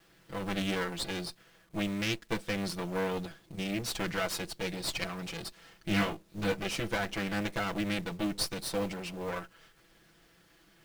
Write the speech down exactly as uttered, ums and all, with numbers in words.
over the years is we make the things the world needs to address its biggest challenges. You know, the, the shoe factory in Endicott, we made the boots that soldiers wore.